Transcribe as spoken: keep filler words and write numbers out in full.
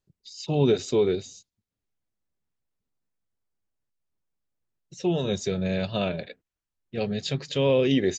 そうです、そうです。そうなんですよね。はい。いや、めちゃくちゃいいで